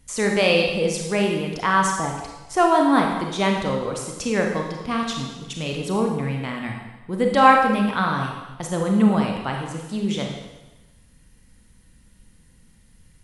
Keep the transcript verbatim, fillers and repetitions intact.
surveyed his radiant aspect, so unlike the gentle or satirical detachment which made his ordinary manner, with a darkening eye, as though annoyed by his effusion.